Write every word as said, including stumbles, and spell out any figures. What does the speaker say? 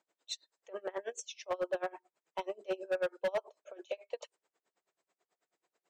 the man's shoulder, and they were both projected